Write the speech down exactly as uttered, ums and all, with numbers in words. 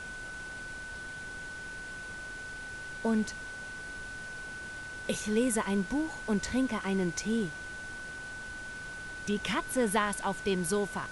Und ich lese ein Buch und trinke einen Tee. Die Katze saß auf dem Sofa.